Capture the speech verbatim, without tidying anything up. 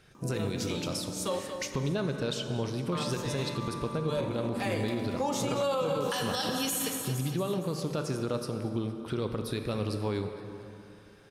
zajmuje dużo czasu. Przypominamy też o możliwości zapisania się do bezpłatnego programu Firmy Jutra, w ramach którego otrzymacie indywidualną konsultację z doradcą Google, który opracuje plan rozwoju,